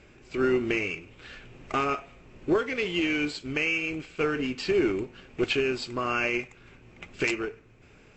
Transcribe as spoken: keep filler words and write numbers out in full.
through main. Uh, we're going to use main thirty-two, which is my favorite